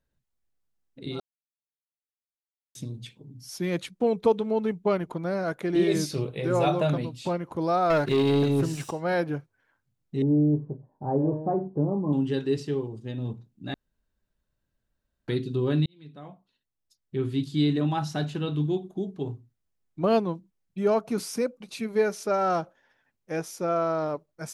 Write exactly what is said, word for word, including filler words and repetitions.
E assim, tipo, Sim, é tipo um Todo Mundo em Pânico, né? Aquele isso, Deu a Louca no exatamente. Pânico lá, aquele filme de Isso, comédia. isso. Aí o Saitama, um dia desse eu vendo, né, peito do anime e tal, eu vi que ele é uma sátira do Goku, pô. Mano, pior que eu sempre tive essa, essa, essa